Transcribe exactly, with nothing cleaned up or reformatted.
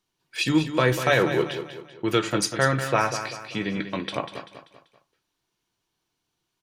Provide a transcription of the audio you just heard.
Fueled by firewood, with a transparent flask heating on top.